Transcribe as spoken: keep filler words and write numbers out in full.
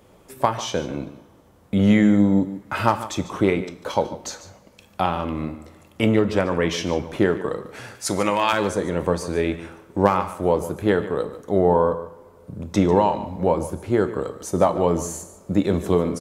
fashion, you have to create cult um, in your generational peer group. So when I was at university, Raf was the peer group, or Dior Homme was the peer group. So that was the influence